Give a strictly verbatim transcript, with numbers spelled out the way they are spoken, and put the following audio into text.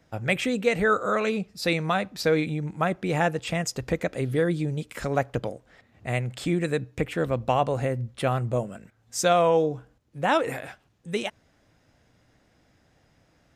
Uh, make sure you get here early so you might so you might be had the chance to pick up a very unique collectible. And cue to the picture of a bobblehead John Bowman. So that the